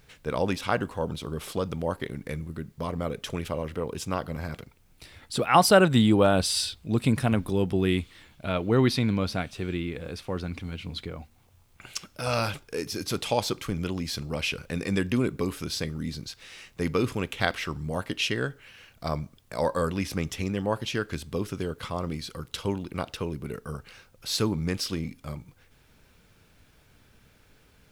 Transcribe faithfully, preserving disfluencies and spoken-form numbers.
that all these hydrocarbons are going to flood the market and, and we're going to bottom out at twenty-five dollars a barrel. It's not going to happen. So outside of the U S, looking kind of globally, uh, where are we seeing the most activity as far as unconventionals go? Uh, it's it's a toss-up between the Middle East and Russia, and, and they're doing it both for the same reasons. They both want to capture market share, um, or, or at least maintain their market share, because both of their economies are totally, not totally, but are, are so immensely um,